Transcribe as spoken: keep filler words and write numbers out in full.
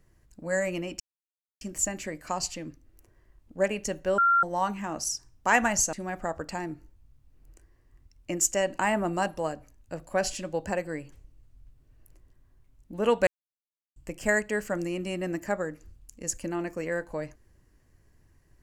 wearing an eighteenth century costume, ready to build a longhouse by myself to my proper time. Instead, I am a mudblood of questionable pedigree. Little Bear, the character from The Indian in the Cupboard, is canonically Iroquois.